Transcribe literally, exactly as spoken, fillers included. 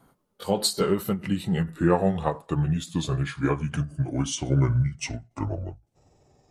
Trotz der öffentlichen Empörung hat der Minister seine schwerwiegenden Äußerungen nie zurückgenommen.